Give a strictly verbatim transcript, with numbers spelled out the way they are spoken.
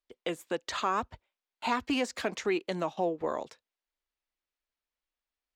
as the top happiest country in the whole world.